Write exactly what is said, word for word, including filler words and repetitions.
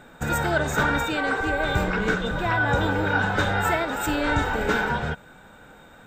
Estos corazones tienen fiebre porque a la una se la siente.